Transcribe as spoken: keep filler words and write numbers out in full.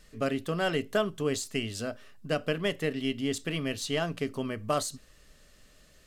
baritonale tanto estesa da permettergli di esprimersi anche come bass